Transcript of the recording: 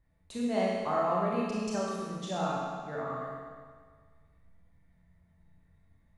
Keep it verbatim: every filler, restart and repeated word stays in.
Two men are already detailed for the job, Your Honor.